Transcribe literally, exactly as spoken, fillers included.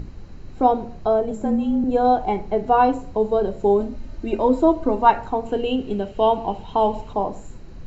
from a listening ear and advice over the phone we also provide counselling in the form of house calls